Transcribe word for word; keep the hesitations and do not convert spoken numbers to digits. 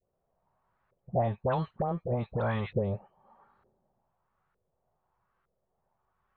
And don't, don't, don't do anything.